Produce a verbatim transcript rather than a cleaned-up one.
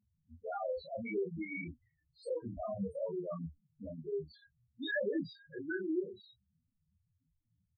Dallas. I think it would be so compelling with all the young, young dudes. Yeah, it is. It really is.